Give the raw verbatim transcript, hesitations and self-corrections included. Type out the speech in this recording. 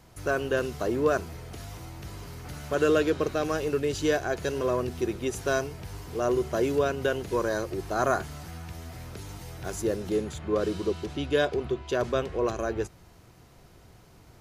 dan Taiwan. Pada laga pertama Indonesia akan melawan Kirgistan, lalu Taiwan dan Korea Utara. Asian Games dua ribu dua puluh tiga untuk cabang olahraga